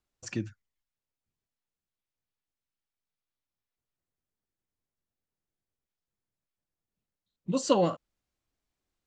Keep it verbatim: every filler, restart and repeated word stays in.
كده. بص هو